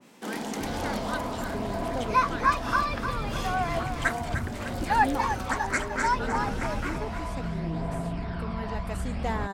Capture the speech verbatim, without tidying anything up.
Como es la casita.